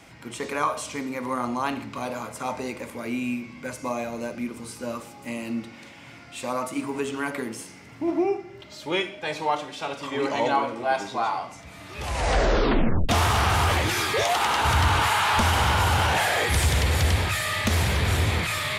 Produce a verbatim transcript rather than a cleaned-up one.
Go check it out. It's streaming everywhere online. You can buy it at Hot Topic, F Y E, Best Buy, all that beautiful stuff. And shout out to Equal Vision Records. Woohoo! Sweet. Thanks for watching Vishana T V. We're hanging out with Glass Clouds.